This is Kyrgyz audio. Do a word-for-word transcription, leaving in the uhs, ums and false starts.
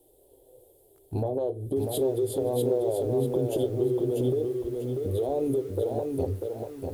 Мага бир жыл жашаганда мүмкүнчүлүк берилгенде жан деп бармакмын.